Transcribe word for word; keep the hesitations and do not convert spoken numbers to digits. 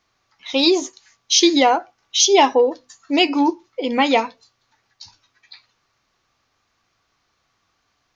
Rize, Chiya, Chiaro, Megu et Maya.